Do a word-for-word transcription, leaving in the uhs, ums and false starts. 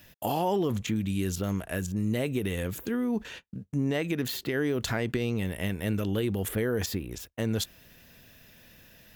all of Judaism as negative through negative stereotyping and, and, and the label Pharisees. And the